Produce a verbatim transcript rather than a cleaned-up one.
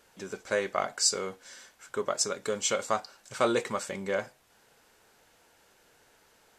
do the playback. So if I go back to that gunshot, if I if I lick my finger,